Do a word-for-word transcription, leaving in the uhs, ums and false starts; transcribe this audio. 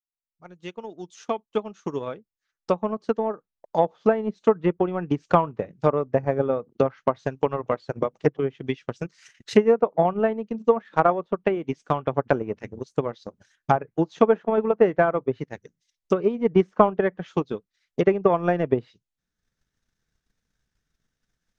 মানে যেকোনো উৎসব যখন শুরু হয়, তখন হচ্ছে তোমার অফলাইন স্টোর যে পরিমাণ ডিসকাউন্ট দেয়, ধরো দেখা গেল দশ পার্সেন্ট, পনেরো পার্সেন্ট বা ক্ষেত্রে বেশি বিশ পার্সেন্ট। সেই জায়গায় তো অনলাইনে কিন্তু তোমার সারা বছরটাই এই ডিসকাউন্ট অফারটা লেগে থাকে, বুঝতে পারছো? আর উৎসবের সময়গুলোতে এটা আরো বেশি থাকে। তো এই যে ডিসকাউন্টের একটা সুযোগ, এটা কিন্তু অনলাইনে বেশি।